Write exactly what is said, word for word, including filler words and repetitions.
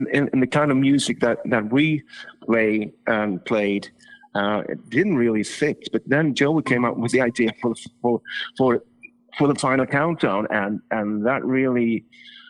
in, in the kind of music that, that we play and played, uh, it didn't really fit. But then Joey came up with the idea for for for, for the final countdown, and, and that really